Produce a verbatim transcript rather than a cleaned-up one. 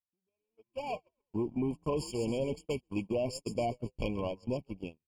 Move closer and unexpectedly grasped the back of Penrod's neck again.